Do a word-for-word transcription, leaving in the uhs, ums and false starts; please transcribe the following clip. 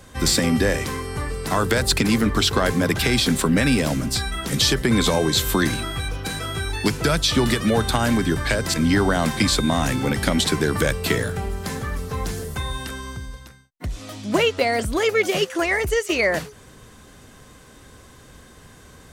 the same day. Our vets can even prescribe medication for many ailments, and shipping is always free. With Dutch, you'll get more time with your pets and year-round peace of mind when it comes to their vet care. Wayfair's Labor Day clearance is here.